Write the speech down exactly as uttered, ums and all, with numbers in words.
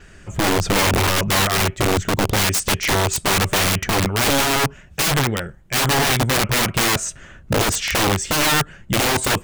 It's available out there, iTunes, Google Play, Stitcher, Spotify, TuneIn Radio, everywhere. Everywhere you can find a podcast, this show is here. You can also